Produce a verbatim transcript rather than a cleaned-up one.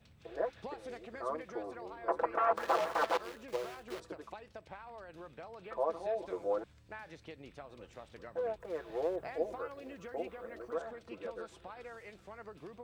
Plus, in a commencement address in Ohio State, urges graduates to fight the power and rebel against the system. Nah, just kidding. He tells them to trust the government. And finally, New Jersey Governor Chris Christie kills a spider in front of a group of